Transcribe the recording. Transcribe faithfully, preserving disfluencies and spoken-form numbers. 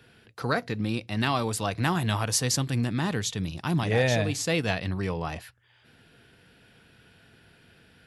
corrected me, and now I was like, now I know how to say something that matters to me. I might yeah. actually say that in real life.